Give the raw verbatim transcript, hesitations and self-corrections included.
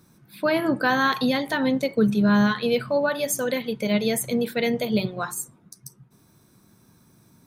Fue educada y altamente cultivada y dejó varias obras literarias en diferentes lenguas.